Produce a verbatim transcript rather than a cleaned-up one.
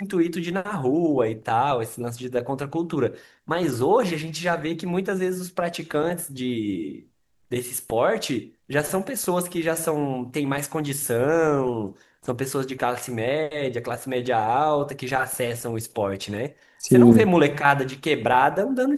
intuito de ir na rua e tal, esse lance de, da contracultura. Mas hoje a gente já vê que muitas vezes os praticantes de, desse esporte já são pessoas que já são, têm mais condição, são pessoas de classe média, classe média alta, que já acessam o esporte, né? Você não vê Sim. molecada de quebrada andando